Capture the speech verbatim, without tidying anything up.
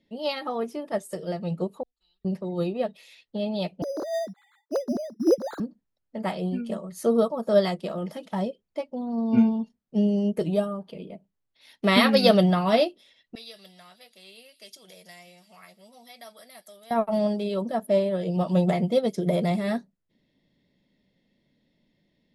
Nghe thôi chứ thật sự là mình cũng không hứng thú với việc nghe nhạc Hiện tại, Ừm. kiểu, xu hướng của tôi là, kiểu, thích ấy, thích, Ừm. ưm, ừm, tự do, kiểu vậy. Mà á bây giờ Ừm. mình nói bây giờ mình nói về cái cái chủ đề này hoài cũng không hết đâu, bữa nào tôi với ông đi uống cà phê rồi bọn mình bàn tiếp về chủ đề này ha.